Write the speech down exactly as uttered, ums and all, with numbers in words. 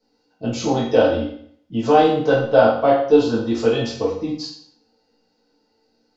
en solitari i va intentar pactes amb diferents partits.